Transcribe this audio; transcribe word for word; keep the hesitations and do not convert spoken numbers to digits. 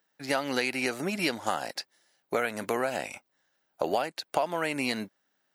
A young lady of medium height, wearing a beret, a white Pomeranian